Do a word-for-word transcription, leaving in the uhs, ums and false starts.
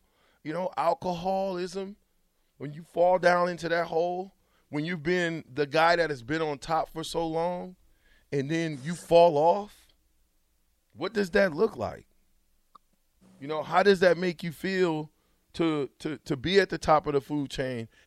you know, alcoholism, when you fall down into that hole, when you've been the guy that has been on top for so long and then you fall off, what does that look like? You know, how does that make you feel to to to be at the top of the food chain